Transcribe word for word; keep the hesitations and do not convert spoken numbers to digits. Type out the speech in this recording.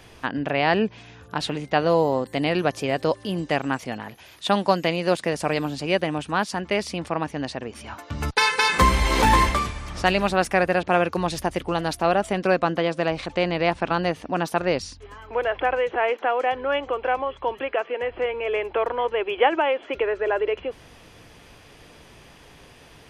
Real ha solicitado tener el bachillerato internacional. Son contenidos que desarrollamos enseguida. Tenemos más. Antes, información de servicio. Salimos a las carreteras para ver cómo se está circulando hasta ahora. Centro de pantallas de la I G T, Nerea Fernández. Buenas tardes. Buenas tardes. A esta hora no encontramos complicaciones en el entorno de Villalba. Sí que desde la dirección